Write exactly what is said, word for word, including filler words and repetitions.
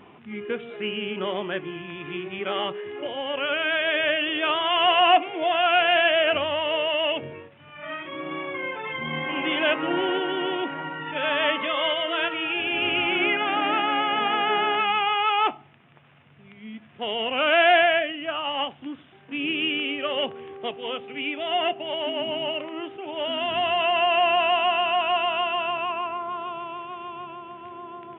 Chi che si non me mira, por ella muero. Dile tú que yo le miro y por ella suspiro, pues vivo por su